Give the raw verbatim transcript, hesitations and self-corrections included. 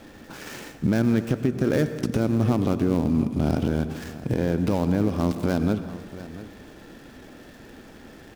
Men kapitel ett, den handlade ju om när Daniel och hans vänner